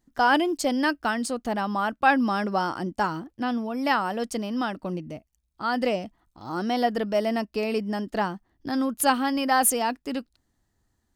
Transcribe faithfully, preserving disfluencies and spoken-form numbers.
ಕಾರನ್ ಚೆನ್ನಾಗ್ ಕಾಣ್ಸೋ ಥರ ಮಾರ್ಪಾಡ್ ಮಾಡ್ವ ಅಂತ ನಾನ್ ಒಳ್ಳೆ ಆಲೋಚನೆನ್ ಮಾಡ್ಕೊಂಡಿದ್ದೆ, ಆದ್ರೆ ಆಮೇಲ್ ಅದ್ರ್ ಬೆಲೆನ ಕೇಳಿದ್ ನಂತ್ರ ನನ್ ಉತ್ಸಾಹ ನಿರಾಸೆಯಾಗ್ ತಿರುಗ್ತು.